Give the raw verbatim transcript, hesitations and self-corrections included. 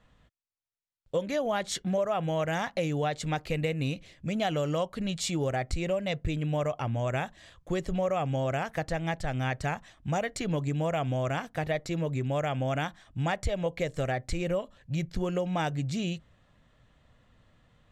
Onge wach moro amora ei wach makende ni minyalo lok ni chiwo ratiro ne piny moro amora, kweth moro amora kata ng'ato ang'ata mar timo gimoro amora kata timo gimoro amora matemo ketho ratiro gi thuolo mag ji